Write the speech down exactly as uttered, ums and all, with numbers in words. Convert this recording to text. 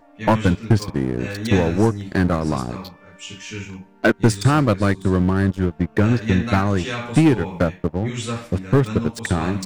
authenticity is to our work and our lives. At this time, I'd like to remind you of the Gunnison Valley Theater Festival, the first of its kind,